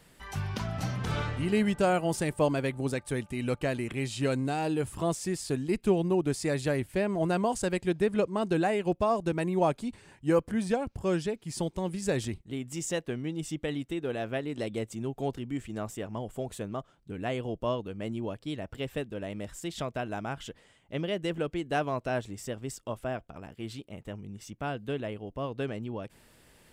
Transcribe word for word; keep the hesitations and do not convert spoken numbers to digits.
Il est huit heures, on s'informe avec vos actualités locales et régionales. Francis Letourneau de C H A F M. On amorce avec le développement de l'aéroport de Maniwaki. Il y a plusieurs projets qui sont envisagés. Les dix-sept municipalités de la vallée de la Gatineau contribuent financièrement au fonctionnement de l'aéroport de Maniwaki. La préfète de la M R C, Chantal Lamarche, aimerait développer davantage les services offerts par la Régie intermunicipale de l'aéroport de Maniwaki.